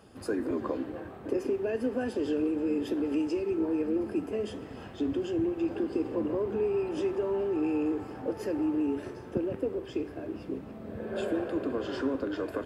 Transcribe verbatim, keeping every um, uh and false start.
Co ich wnukom? To jest mi bardzo ważne, żeby, żeby wiedzieli moje wnuki też, że dużo ludzi tutaj pomogli Żydom i ocalili ich. To dlatego przyjechaliśmy. Świętu towarzyszyło także otwarcie